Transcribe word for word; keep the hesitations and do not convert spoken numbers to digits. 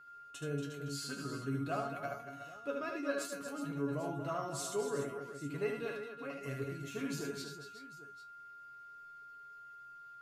turned considerably darker. But maybe that's the point of a Roald Dahl story. He can end it wherever he chooses.